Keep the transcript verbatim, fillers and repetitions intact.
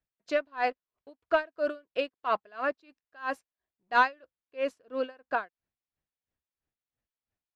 चे भायर उपकार करून एक पापलांवाची कास डायड केस रोलर काड.